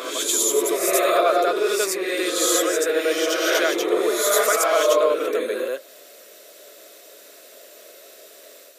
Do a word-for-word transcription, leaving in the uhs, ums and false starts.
Parte Sul tem relatado muitas interdições ali na região de Jardim Moinhos. Faz parte da obra também, né?